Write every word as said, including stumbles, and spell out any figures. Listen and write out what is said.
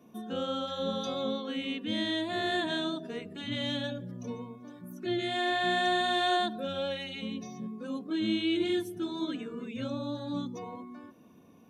колыбелкой клетку с клеткой, дубыстую елку